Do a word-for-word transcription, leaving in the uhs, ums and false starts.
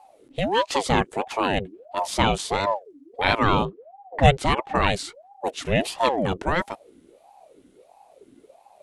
He reaches out for trade and sells some, not all, goods at a price, which leaves him no profit.